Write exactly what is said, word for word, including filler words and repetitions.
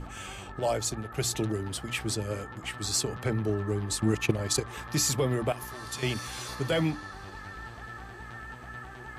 Lives in the Crystal Rooms, which was a which was a sort of pinball rooms. Rich and I. So this is when we were about fourteen. But then